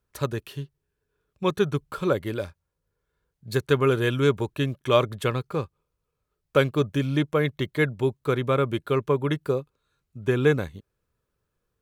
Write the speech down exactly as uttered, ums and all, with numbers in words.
କଥା ଦେଖି ମୋତେ ଦୁଃଖ ଲାଗିଲା, ଯେତେବେଳେ ରେଲୱେ ବୁକିଂ କ୍ଲର୍କ ଜଣକ ତାଙ୍କୁ ଦିଲ୍ଲୀ ପାଇଁ ଟିକେଟ୍ ବୁକ୍ କରିବାର ବିକଳ୍ପଗୁଡ଼ିକ ଦେଲେ ନାହିଁ।